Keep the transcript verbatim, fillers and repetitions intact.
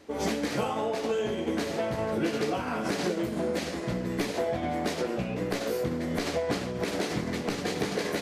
You call me little ice cream.